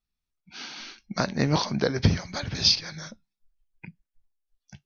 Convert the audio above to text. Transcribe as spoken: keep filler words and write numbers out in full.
من نمیخوام دل پیامبر بشکنم.